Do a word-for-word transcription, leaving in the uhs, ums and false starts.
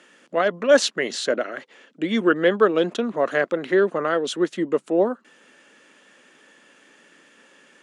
"Why, bless me," said I. "Do you remember, Linton, what happened here when I was with you before?"